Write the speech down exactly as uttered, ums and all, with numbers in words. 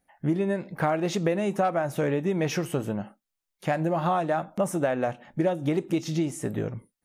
Willy'nin kardeşi Ben'e hitaben söylediği meşhur sözünü. Kendimi hala nasıl derler biraz gelip geçici hissediyorum.